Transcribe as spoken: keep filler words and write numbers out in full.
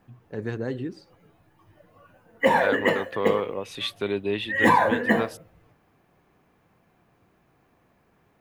É verdade isso? É, mano, eu, tô, eu assisto ele desde dois mil e dezessete.